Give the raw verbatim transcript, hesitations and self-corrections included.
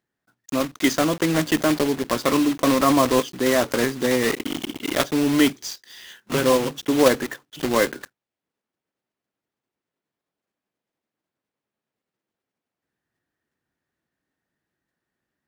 No, quizá no te enganche tanto porque pasaron de un panorama dos D a tres D y, y hacen un mix, pero estuvo épica, estuvo épica.